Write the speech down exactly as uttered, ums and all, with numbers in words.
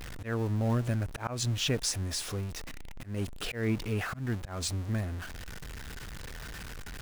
There were more than a thousand ships in this fleet, and they carried a hundred thousand men.